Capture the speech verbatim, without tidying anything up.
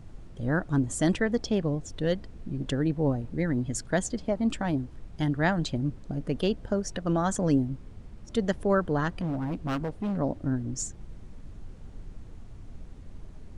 There on the center of the table stood the dirty boy, rearing his crested head in triumph, and round him, like the gate-post of a mausoleum, stood the four black and white marble funeral urns.